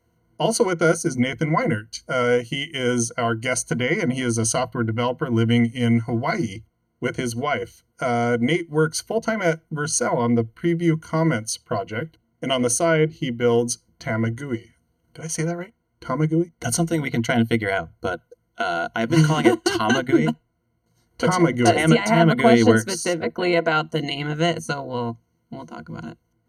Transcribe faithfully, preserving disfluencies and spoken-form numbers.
Also with us is Nathan Weinert. Uh, he is our guest today, and he is a software developer living in Hawaii with his wife. Uh, Nate works full-time at Vercel on the Preview Comments project, and on the side, he builds Tamagui. Did I say that right? Tamagui? That's something we can try and figure out, but uh, I've been calling it Tamagui. Tamagui. Tam- See, I have Tamagui a question works. specifically about the name of it, so we'll we'll talk about it.